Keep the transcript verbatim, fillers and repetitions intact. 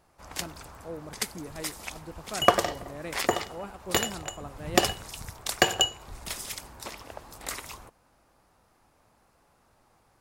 kan oo markii yahay Cabdiqafaar Dheere oo wax aqoonyahan falanqeeya